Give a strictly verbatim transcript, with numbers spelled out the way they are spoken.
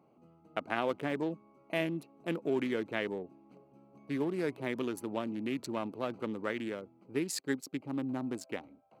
a power cable, and an audio cable. The audio cable is the one you need to unplug from the radio. These scripts become a numbers game.